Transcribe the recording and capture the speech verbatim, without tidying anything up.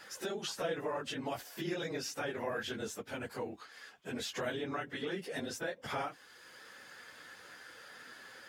Still State of Origin. My feeling is State of Origin is the pinnacle in Australian Rugby League, and is that part